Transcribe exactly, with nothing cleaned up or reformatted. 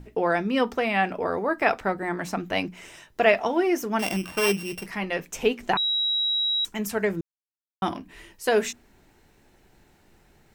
or a meal plan or a workout program or something. But I always want to encourage you to kind of take that and sort of own. So